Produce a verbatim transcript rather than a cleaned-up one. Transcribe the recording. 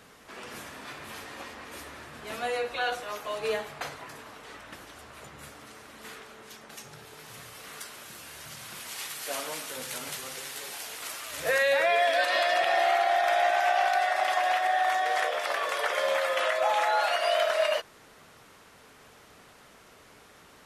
Ya me dio claustrofobia. ¡Eh!